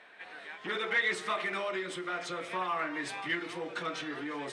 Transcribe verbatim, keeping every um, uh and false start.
You're the biggest fucking audience we've had so far in this beautiful country of yours.